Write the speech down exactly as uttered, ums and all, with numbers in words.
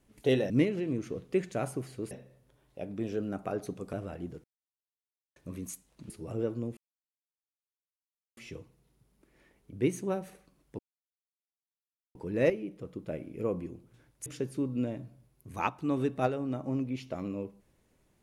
Tyle. My żem już od tych czasów sus, jakby żem na palcu pokawali. Do... No więc sławną wsią. I Bysław po kolei to tutaj robił przecudne, wapno wypalał na ongiś tam, no